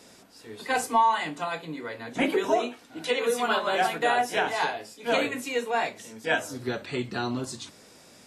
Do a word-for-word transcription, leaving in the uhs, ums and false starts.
Seriously. Look how small I am talking to you right now. Do you really? You can't even see my legs like that? Yeah. You can't even see his legs. Yes. We've got paid downloads that you